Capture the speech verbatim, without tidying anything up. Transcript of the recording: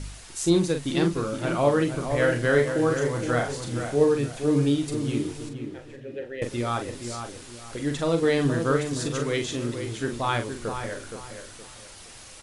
It seems that the Emperor had already prepared a very cordial address to be forwarded through me to you after delivery at the audience, but your telegram reversed the situation with his reply was prepared.